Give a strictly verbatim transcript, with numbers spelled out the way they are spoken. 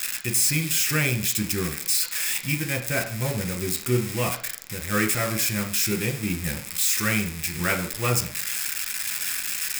It seemed strange to Durrance, even at that moment of his good luck, that Harry Faversham should envy him, strange and rather pleasant.